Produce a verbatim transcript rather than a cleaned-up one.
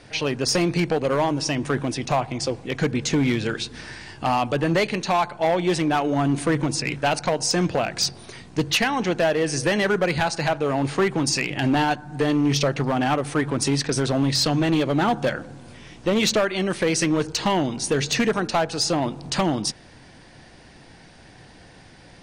Actually, the same people that are on the same frequency talking, so it could be two users. Uh, but then they can talk all using that one frequency. That's called simplex. The challenge with that is, is then everybody has to have their own frequency, and that then you start to run out of frequencies because there's only so many of them out there. Then you start interfacing with tones. There's two different types of tones.